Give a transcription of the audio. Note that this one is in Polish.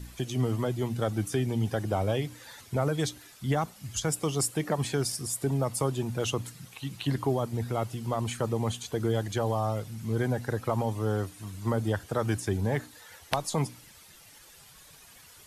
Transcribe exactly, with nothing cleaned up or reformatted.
siedzimy w medium tradycyjnym i tak dalej. No ale wiesz, ja przez to, że stykam się z, z tym na co dzień też od ki- kilku ładnych lat i mam świadomość tego, jak działa rynek reklamowy w, w mediach tradycyjnych, patrząc